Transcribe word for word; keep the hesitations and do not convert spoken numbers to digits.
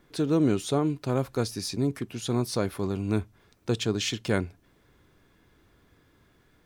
Hatırlamıyorsam Taraf Gazetesi'nin kültür sanat sayfalarını da çalışırken